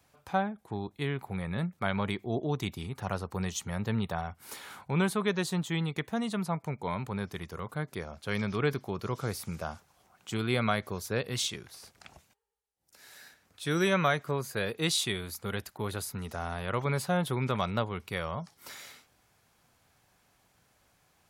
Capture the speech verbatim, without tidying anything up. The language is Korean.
팔구일공에는 말머리 오오디디 달아서 보내주시면 됩니다. 오늘 소개되신 주인님께 편의점 상품권 보내드리도록 할게요. 저희는 노래 듣고 오도록 하겠습니다. 줄리아 마이클스의 Issues. 줄리아 마이클스의 Issues 노래 듣고 오셨습니다. 여러분의 사연 조금 더 만나볼게요.